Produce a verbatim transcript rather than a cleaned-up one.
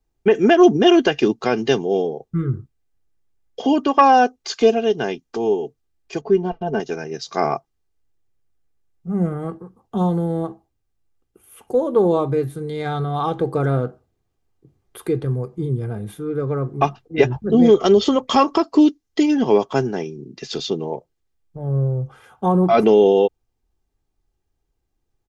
メ、メロ、メロだけ浮かんでも、うん。コードがつけられないと曲にならないじゃないですか。うん。あの、コードは別にあの後からつけてもいいんじゃないです。だから、あ、いや、うん、あの、その感覚っていうのがわかんないんですよ。その、うん、あの、あの、